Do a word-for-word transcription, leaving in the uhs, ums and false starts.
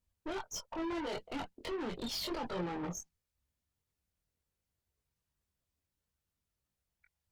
いや、そこまで、いや、多分一緒だと思います。